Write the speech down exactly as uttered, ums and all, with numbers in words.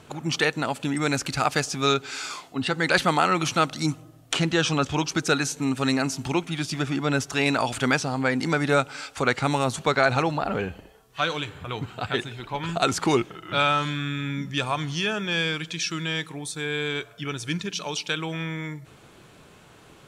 guten Städten auf dem Ibanez Guitar Festival. Und ich habe mir gleich mal Manuel geschnappt, ihn kennt ihr schon als Produktspezialisten von den ganzen Produktvideos, die wir für Ibanez drehen. Auch auf der Messe haben wir ihn immer wieder vor der Kamera. Super geil. Hallo Manuel. Hi Olli, hallo, Hi. Herzlich willkommen. Alles cool. Ähm, wir haben hier eine richtig schöne große Ibanez Vintage Ausstellung.